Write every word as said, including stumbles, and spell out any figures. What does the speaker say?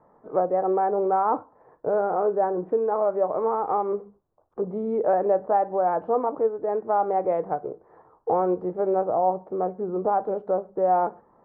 weil deren Meinung nach, äh, deren Empfinden nach oder wie auch immer, ähm, die äh, in der Zeit, wo er halt schon mal Präsident war, mehr Geld hatten. Und die finden das auch zum Beispiel sympathisch, dass der